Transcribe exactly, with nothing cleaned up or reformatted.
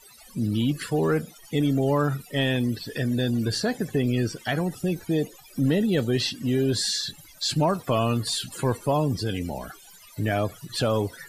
need for it anymore. And and then the second thing is, I don't think that many of us use smartphones for phones anymore. You know, so